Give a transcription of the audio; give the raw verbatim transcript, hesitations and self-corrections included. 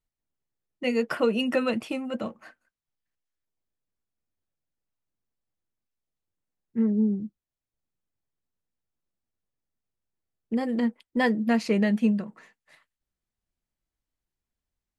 那个口音根本听不懂。嗯嗯，那那那那谁能听懂？